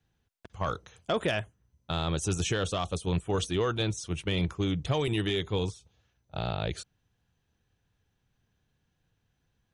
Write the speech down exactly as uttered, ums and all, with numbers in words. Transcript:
park. Okay. Um, it says the sheriff's office will enforce the ordinance, which may include towing your vehicles, uh,